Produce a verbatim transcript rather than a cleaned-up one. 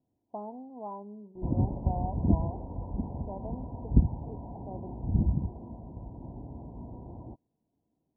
one one zero four four seven six eight seven two.